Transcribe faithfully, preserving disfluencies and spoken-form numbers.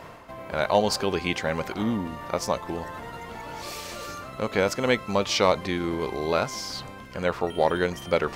And I almost killed a Heatran with... Ooh, that's not cool. Okay, that's going to make Mudshot do less, and therefore Water Gun's the better